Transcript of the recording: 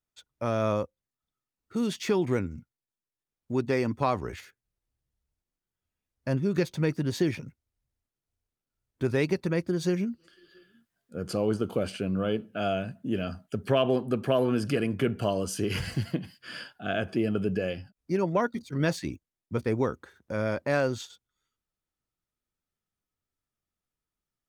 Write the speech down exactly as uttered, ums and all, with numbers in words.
uh, whose children would they impoverish? And who gets to make the decision? Do they get to make the decision? That's always the question, right? Uh, you know, the problem, the problem is getting good policy uh, at the end of the day. You know, markets are messy, but they work. Uh, as